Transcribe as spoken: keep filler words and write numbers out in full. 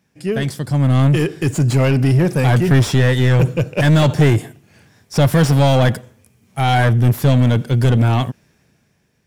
You. Thanks for coming on. It, it's a joy to be here. Thank I you. I appreciate you. M L P. So first of all, like I've been filming a, a good amount.